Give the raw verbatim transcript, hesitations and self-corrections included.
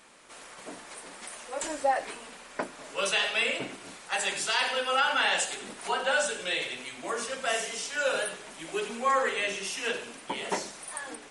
What does that mean? What does that mean? That's exactly what I'm asking. What does it mean? If you worship as you should, you wouldn't worry as you shouldn't. Yes?